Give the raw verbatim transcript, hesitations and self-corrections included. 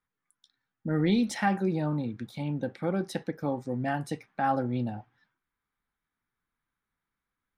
Marie Taglioni became the prototypical romantic ballerina.